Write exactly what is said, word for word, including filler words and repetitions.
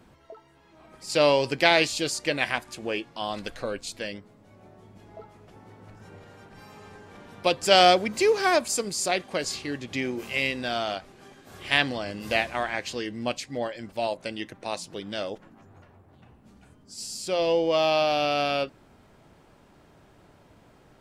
So the guy's just gonna have to wait on the courage thing. But uh, we do have some side quests here to do in uh, Hamlin that are actually much more involved than you could possibly know. So, uh...